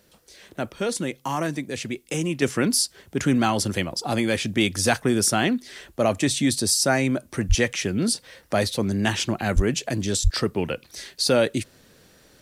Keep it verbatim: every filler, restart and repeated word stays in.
Now, personally, I don't think there should be any difference between males and females. I think they should be exactly the same, but I've just used the same projections based on the national average and just tripled it. So if